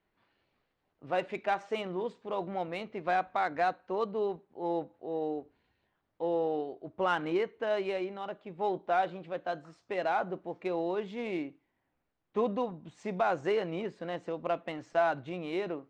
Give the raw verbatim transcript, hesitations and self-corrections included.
vai ficar sem luz por algum momento e vai apagar todo o, o, o, o planeta, e aí na hora que voltar a gente vai estar desesperado, porque hoje tudo se baseia nisso, né? Se eu para pensar dinheiro,